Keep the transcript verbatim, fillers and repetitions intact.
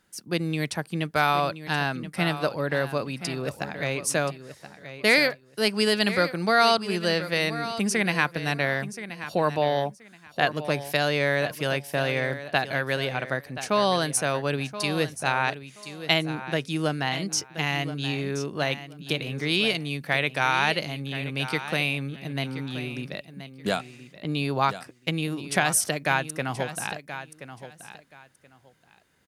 when you were talking about, you were talking um, about kind of the order um, of what we do with that, right? So right? there, so, like we live in a broken world. Like we, we live, live in, world, things are going to happen that are horrible, that look like failure, that feel like failure, that are really out of our control. And so what do we do with that? And like you lament and you like get angry and you cry to God and you make your claim and then you leave it. Yeah. And you walk and you trust that God's going to hold that.